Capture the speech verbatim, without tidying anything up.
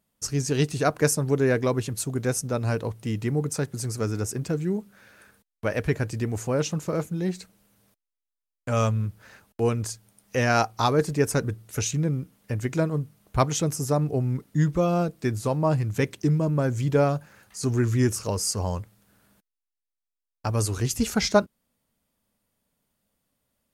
richtig ab. Gestern wurde ja, glaube ich, im Zuge dessen dann halt auch die Demo gezeigt, beziehungsweise das Interview. Weil Epic hat die Demo vorher schon veröffentlicht. Ähm, und er arbeitet jetzt halt mit verschiedenen Entwicklern und Publishern zusammen, um über den Sommer hinweg immer mal wieder so Reveals rauszuhauen. Aber so richtig verstanden